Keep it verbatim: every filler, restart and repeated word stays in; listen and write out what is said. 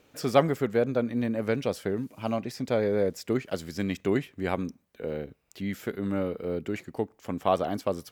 zusammengeführt werden dann in den Avengers-Filmen. Hannah und ich sind da jetzt durch. Also wir sind nicht durch. Wir haben äh, die Filme äh, durchgeguckt von Phase eins, Phase zwei.